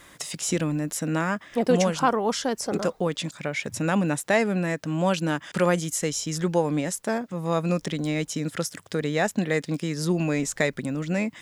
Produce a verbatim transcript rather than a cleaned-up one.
Это фиксированная цена. Это Можно... очень хорошая цена. Это очень хорошая цена. Мы настаиваем на этом. Можно проводить сессии из любого места во внутренней ай ти-инфраструктуре. Ясно, для этого никакие зумы и скайпы не нужны.